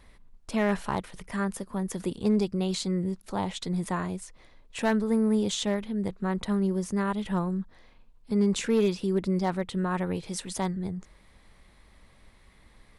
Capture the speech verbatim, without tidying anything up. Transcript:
terrified for the consequence of the indignation that flashed in his eyes, tremblingly assured him that Montoni was not at home, and entreated he would endeavour to moderate his resentment.